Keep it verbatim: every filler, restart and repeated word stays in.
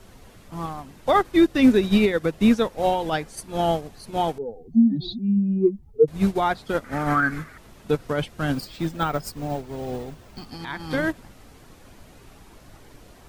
um, or a few things a year, but these are all like small, small roles. Mm-hmm. She, if you watched her on The Fresh Prince, she's not a small role Mm-mm. actor.